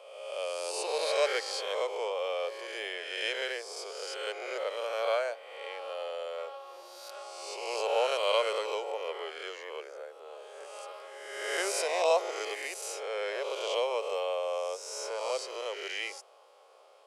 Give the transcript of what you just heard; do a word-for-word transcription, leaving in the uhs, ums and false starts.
Je pa težava, da se marsikdo ne obdrži.